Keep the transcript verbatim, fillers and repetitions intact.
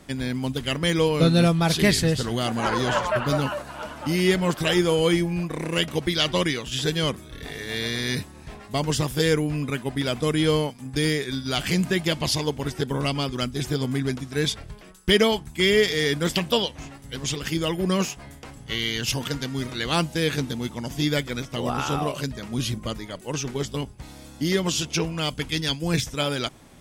en el Monte Carmelo. Donde en, los marqueses. Sí, en este lugar maravilloso, estupendo. Y hemos traído hoy un recopilatorio, sí señor. Eh, vamos a hacer un recopilatorio de la gente que ha pasado por este programa durante este dos mil veintitrés, pero que eh, no están todos. Hemos elegido algunos. Eh, son gente muy relevante, gente muy conocida que han estado wow. con nosotros, gente muy simpática, por supuesto. Y hemos hecho una pequeña muestra de la